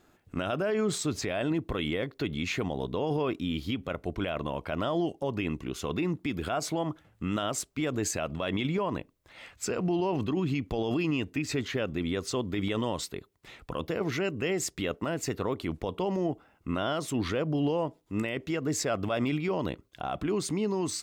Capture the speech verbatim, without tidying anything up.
Нагадаю, соціальний проєкт тоді ще молодого і гіперпопулярного каналу один плюс один під гаслом «Нас п'ятдесят два мільйони». Це було в другій половині тисяча дев'ятсот дев'яностих. Проте вже десь п'ятнадцять років по тому нас уже було не п'ятдесят два мільйони, а плюс-мінус